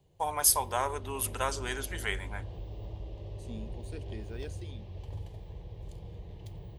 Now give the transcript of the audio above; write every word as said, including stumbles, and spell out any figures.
forma mais saudável dos brasileiros viverem, né? Sim, com certeza. E assim,